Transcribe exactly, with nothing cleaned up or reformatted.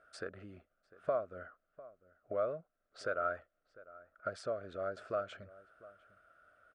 said he. "Father." "Well?" said I. I saw his eyes flashing.